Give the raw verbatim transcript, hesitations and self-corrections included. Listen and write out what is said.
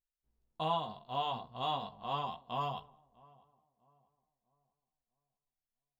ああ、ああ、ああ、ああ。